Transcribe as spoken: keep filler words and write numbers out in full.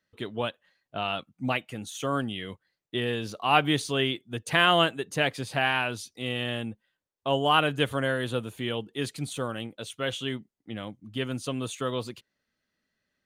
look at what uh, might concern you is obviously the talent that Texas has in a lot of different areas of the field is concerning, especially, you know, given some of the struggles that